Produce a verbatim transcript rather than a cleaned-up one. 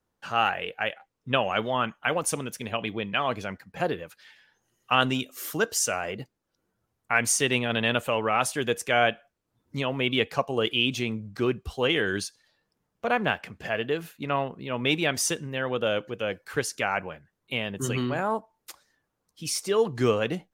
high. I no, I want I want someone that's going to help me win now because I'm competitive. On the flip side, I'm sitting on an N F L roster that's got, you know, maybe a couple of aging good players, but I'm not competitive. You know, you know, maybe I'm sitting there with a with a Chris Godwin, and it's mm-hmm. like, well, he's still good.